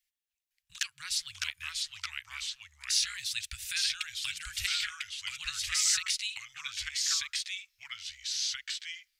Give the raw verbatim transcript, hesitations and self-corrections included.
Look at wrestling right now. Wrestling right wrestling right Seriously, it's pathetic. Seriously, Undertaker. Seriously, what is he, sixty? Undertaker. sixty? What is he, sixty?